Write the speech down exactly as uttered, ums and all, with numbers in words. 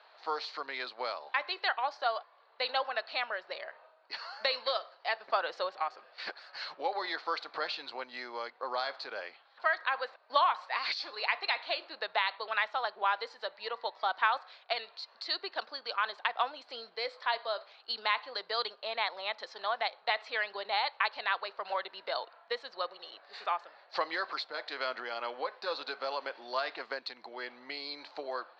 first for me as well. I think they're also, they know when a camera is there. They look at the photos, so it's awesome. What were your first impressions when you uh, arrived today? First, I was lost, actually. I think I came through the back, but when I saw, like, wow, this is a beautiful clubhouse, and t- to be completely honest, I've only seen this type of immaculate building in Atlanta, so knowing that that's here in Gwinnett, I cannot wait for more to be built. This is what we need. This is awesome. From your perspective, Andriana, what does a development like Event in Gwynn mean for